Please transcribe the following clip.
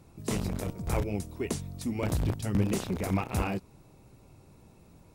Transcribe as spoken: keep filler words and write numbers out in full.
Cause I won't quit. Too much determination. Got my eyes